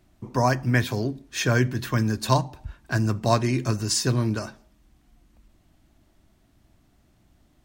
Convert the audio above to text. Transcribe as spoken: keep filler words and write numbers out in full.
Bright metal showed between the top and the body of the cylinder.